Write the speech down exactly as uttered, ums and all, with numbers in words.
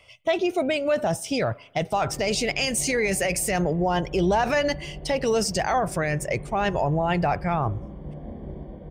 Thank you for being with us here at Fox Nation and Sirius X M one eleven. Take a listen to our friends at crime online dot com.